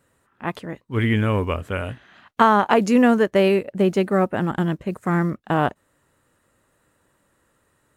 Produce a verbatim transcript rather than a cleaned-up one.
accurate. What do you know about that? Uh, I do know that they, they did grow up on, on a pig farm. Uh,